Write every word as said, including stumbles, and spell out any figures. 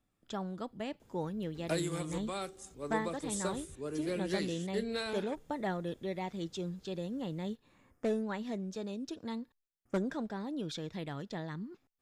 trong góc bếp của nhiều gia đình ngày nay. Và có thể nói, chiếc nồi cơm điện này từ lúc bắt đầu được đưa ra thị trường cho đến ngày nay, từ ngoại hình cho đến chức năng, vẫn không có nhiều sự thay đổi cho lắm.